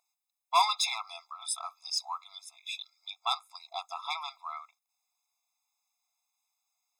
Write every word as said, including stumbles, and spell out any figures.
Volunteer members of this organization meet monthly at the Highland Road